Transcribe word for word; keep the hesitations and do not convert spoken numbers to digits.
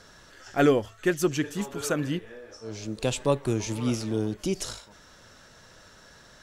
Alors, quels objectifs pour samedi? Je ne cache pas que je vise le titre.